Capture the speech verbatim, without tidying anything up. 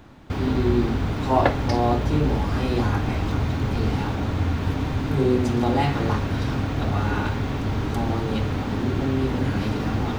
พอพอที่หมอให้ยาไปครับที่แล้วคือจริงตอนแรกมันหลับนะครับแต่ว่าพอเนี่ยมันมีปัญหาอีกแล้วอ่ะ